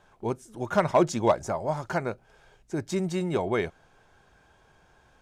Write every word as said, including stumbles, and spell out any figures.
我我看了好几个晚上，哇，看得这个津津有味。